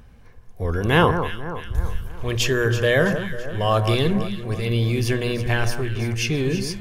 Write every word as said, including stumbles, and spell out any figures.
Order now. Once you're there, log in with any username password you choose.